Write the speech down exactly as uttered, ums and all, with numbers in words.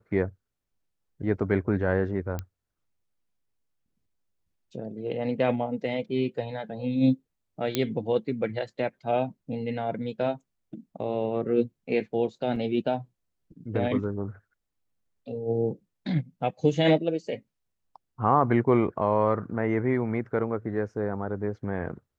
किया। ये तो बिल्कुल जायज़ ही था। चलिए, यानी कि आप मानते हैं कि कहीं ना कहीं अ, ये बहुत ही बढ़िया स्टेप था इंडियन आर्मी का और एयरफोर्स का, नेवी का बिल्कुल जॉइंट। बिल्कुल। तो आप खुश हैं मतलब इससे? हाँ बिल्कुल, और मैं ये भी उम्मीद करूंगा कि जैसे हमारे देश में